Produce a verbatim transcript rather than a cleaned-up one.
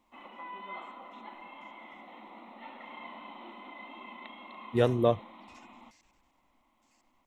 يلا.